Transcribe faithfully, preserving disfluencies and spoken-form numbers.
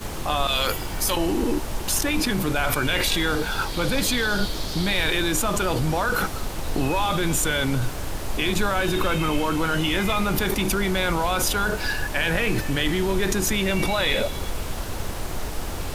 Uh, so stay tuned for that for next year. But this year, man, it is something else. Mark Robinson is your Isaac Redman Award winner. He is on the fifty-three man roster. And hey, maybe we'll get to see him play.